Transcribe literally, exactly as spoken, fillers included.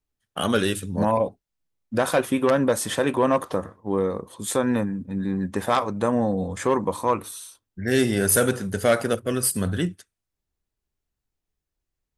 عمل ايه في ما الماتش؟ هو دخل فيه جوان بس شال جوان اكتر، وخصوصا ان إن الدفاع قدامه شوربة خالص. ليه هي سابت الدفاع كده خالص مدريد؟